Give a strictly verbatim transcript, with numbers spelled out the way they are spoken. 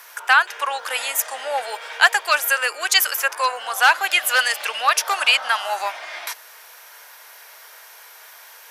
Диктант про українську мову, а також взяли участь у святковому заході «Дзвени струмочком. Рідна мова».